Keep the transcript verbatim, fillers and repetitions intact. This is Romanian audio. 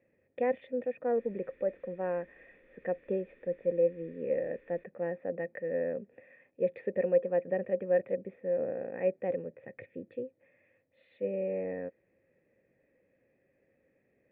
Chiar și într-o școală publică poți cumva să captezi toți elevii, toată clasa dacă ești super motivat, dar într-adevăr trebuie să ai tare multe sacrificii și